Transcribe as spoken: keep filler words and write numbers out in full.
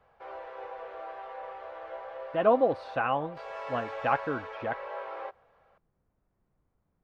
That almost sounds like Doctor Jekyll.